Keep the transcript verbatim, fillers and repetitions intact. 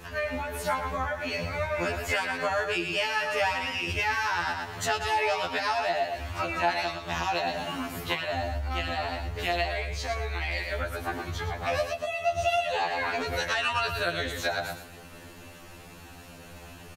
Let's talk Barbie. Let's talk Barbie. Yeah, Daddy. Yeah. Tell Daddy all about it. Tell Daddy all about it. Get it. Get it. Get it. Great show tonight. It was a fucking show. It was a fucking show tonight. I don't want to sit on your stuff.